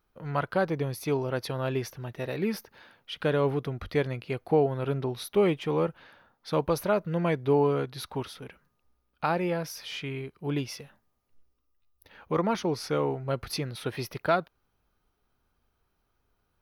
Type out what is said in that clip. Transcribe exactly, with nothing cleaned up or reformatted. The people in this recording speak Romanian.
marcate de un stil raționalist-materialist și care au avut un puternic ecou în rândul stoicilor, s-au păstrat numai două discursuri, Arias și Ulise. Urmașul său, mai puțin sofisticat,